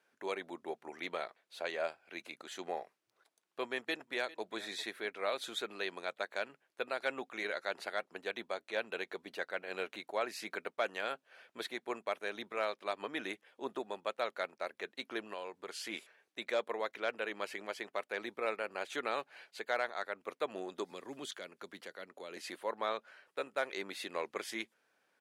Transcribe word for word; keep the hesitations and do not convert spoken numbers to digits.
dua ribu dua puluh lima. Saya Riki Kusumo. Pemimpin pihak oposisi federal Susan Ley mengatakan tenaga nuklir akan sangat menjadi bagian dari kebijakan energi koalisi ke depannya, meskipun Partai Liberal telah memilih untuk membatalkan target iklim nol bersih. Tiga perwakilan dari masing-masing Partai Liberal dan Nasional sekarang akan bertemu untuk merumuskan kebijakan koalisi formal tentang emisi nol bersih